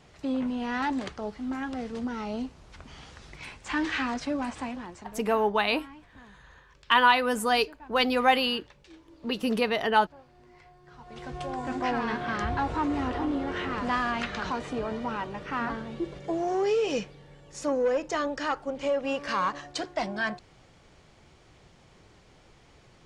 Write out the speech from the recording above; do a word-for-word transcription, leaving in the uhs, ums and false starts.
ปีนี้หนูโตขึ้นมากเลยรู้ไหมช่างคะช่วยวัดไซส์หลานฉัน to go away and I was like when you're ready we can give it another ขอเป็นกระโปรงกระโปรงนะคะเอาความยาวเท่านี้ละค่ะได้ค่ะขอสีหวานๆนะคะอุ้ยสวยจังค่ะคุณเทวีขาชุดแต่งงาน